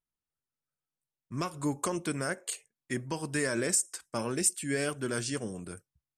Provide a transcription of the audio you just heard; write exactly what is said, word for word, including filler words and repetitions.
Margot-Cantenac est bordée à l'est par l'estuaire de la Gironde.